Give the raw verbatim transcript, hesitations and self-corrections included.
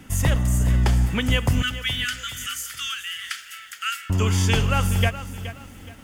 Сердце мне б на пьяном застолье от души разгорелось.